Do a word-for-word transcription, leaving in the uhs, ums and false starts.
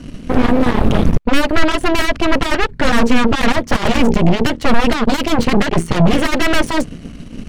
महकमा मौसम के मुताबिक कराची में पारा चालीस डिग्री तक चढ़ेगा, लेकिन शिद्दत इससे भी ज्यादा महसूस